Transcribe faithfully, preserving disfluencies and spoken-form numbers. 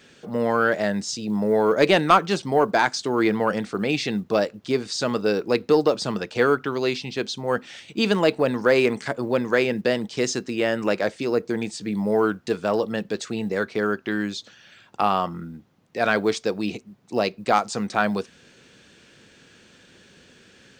more and see more, again, not just more backstory and more information, but give some of the, like, build up some of the character relationships more. Even like when Rey and when Rey and Ben kiss at the end, like, I feel like there needs to be more development between their characters. Um, and I wish that we like got some time with